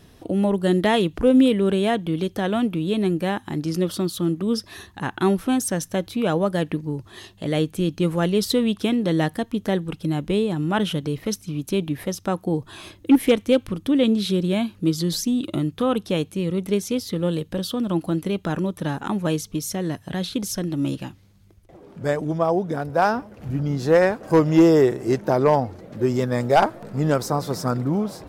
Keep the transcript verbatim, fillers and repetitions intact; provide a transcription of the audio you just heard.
Oumar Ganda est premier lauréat de l'étalon de Yenenga en dix-neuf cent soixante-douze, a enfin sa statue à Ouagadougou. Elle a été dévoilée ce week-end dans la capitale burkinabé en marge des festivités du FESPACO. Une fierté pour tous les Nigériens, mais aussi un tort qui a été redressé selon les personnes rencontrées par notre envoyé spécial Rachid Sandameiga. Ben, Oumar Ganda du Niger, premier étalon de Yenenga, dix-neuf cent soixante-douze,